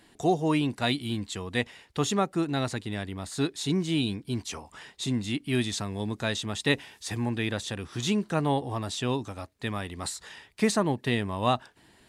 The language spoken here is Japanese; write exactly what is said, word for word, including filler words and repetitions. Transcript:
広報委員会委員長で豊島区長崎にあります新寺院院長新寺雄二さんをお迎えしまして、専門でいらっしゃる婦人科のお話を伺ってまいります。今朝のテーマは